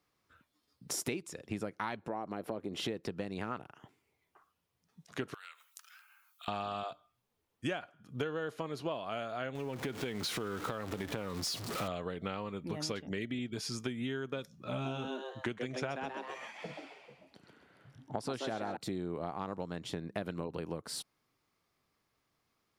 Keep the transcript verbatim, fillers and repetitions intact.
states it. He's like, I brought my fucking shit to Benihana. Good for him. Uh, yeah, they're very fun as well. I, I only want good things for Car Company Towns uh, right now, and it yeah, looks like sure. maybe this is the year that uh, uh, good, good things, things happen. happen. Also, also, shout out to uh, honorable mention, Evan Mobley looks